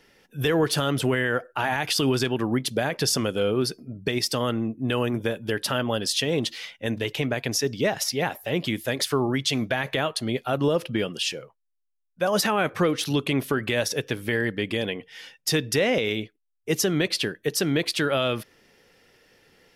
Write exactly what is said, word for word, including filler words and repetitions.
There were times where I actually was able to reach back to some of those based on knowing that their timeline has changed. And they came back and said, yes, yeah, thank you. Thanks for reaching back out to me. I'd love to be on the show. That was how I approached looking for guests at the very beginning. Today, it's a mixture. It's a mixture of